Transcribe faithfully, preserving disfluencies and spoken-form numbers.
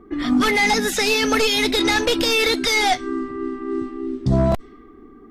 உன்னால செய்ய முடியும், எனக்கு நம்பிக்கை இருக்கு.